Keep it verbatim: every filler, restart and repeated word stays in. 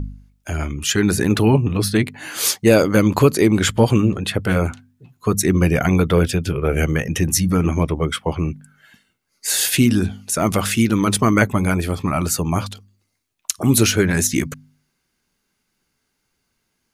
Ähm, schönes Intro, lustig. Ja, wir haben kurz eben gesprochen und ich habe ja kurz eben bei dir angedeutet oder wir haben ja intensiver nochmal drüber gesprochen. Es ist viel, es ist einfach viel und manchmal merkt man gar nicht, was man alles so macht. Umso schöner ist die